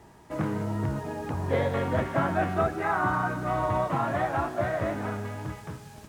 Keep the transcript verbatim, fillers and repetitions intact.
Que dejar de soñar no vale la pena.